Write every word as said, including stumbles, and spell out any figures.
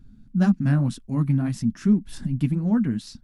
That man was organizing troops and giving orders.